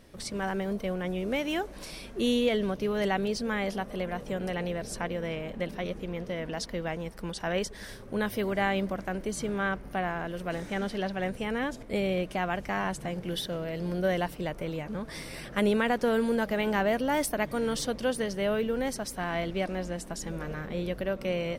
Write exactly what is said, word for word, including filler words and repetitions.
Aproximadamente un año y medio, y el motivo de la misma es la celebración del aniversario de, del fallecimiento de Blasco Ibáñez. Como sabéis, una figura importantísima para los valencianos y las valencianas, eh, que abarca hasta incluso el mundo de la filatelia, ¿no? Animar a todo el mundo a que venga a verla. Estará con nosotros desde hoy lunes hasta el viernes de esta semana, y yo creo que